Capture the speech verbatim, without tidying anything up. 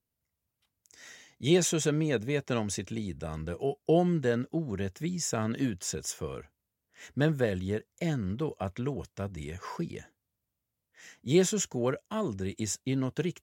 Jesus är medveten om sitt lidande och om den orättvisa han utsätts för, men väljer ändå att låta det ske. Jesus går aldrig i, i något rikt,